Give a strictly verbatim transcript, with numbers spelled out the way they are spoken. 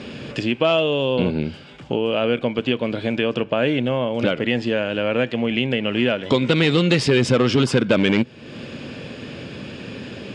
participado uh-huh. o haber competido contra gente de otro país, ¿no? Una claro. experiencia, la verdad, que muy linda e inolvidable. Contame, ¿dónde se desarrolló el certamen? ¿En